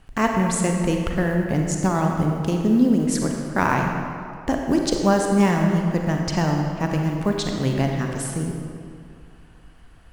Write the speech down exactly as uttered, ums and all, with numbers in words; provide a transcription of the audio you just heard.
Abner said they purred and snarled and gave a mewing sort of cry, but which it was now he could not tell, having unfortunately been half asleep.